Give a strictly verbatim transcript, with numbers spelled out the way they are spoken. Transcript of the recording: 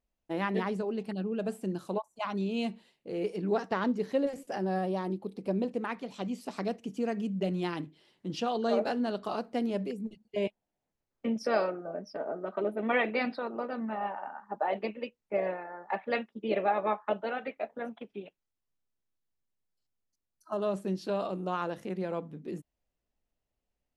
يعني عايزة أقول لِك أنا لولا بس إن خلاص يعني إيه، آآ الوقت عندي خلص، أنا يعني كنت كمّلت معاكِ الحديث في حاجات كتيرة جدًا يعني. إن شاء الله يبقى لنا لقاءات تانية بإذن الله. إن شاء الله، إن شاء الله. خلاص المرّة الجاية إن شاء الله لمّا هابقى أجيب لِك أفلام كتير بقى، هابقى محضّرة لِك أفلام كتير. خلاص إن شاء الله على خير يا رب بإذن